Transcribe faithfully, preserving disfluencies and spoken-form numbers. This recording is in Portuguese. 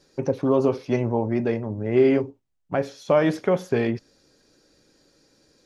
muita filosofia envolvida aí no meio, mas só isso que eu sei.